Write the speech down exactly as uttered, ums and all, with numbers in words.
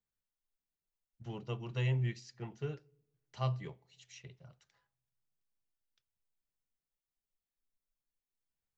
Burada burada en büyük sıkıntı tat yok hiçbir şeyde artık.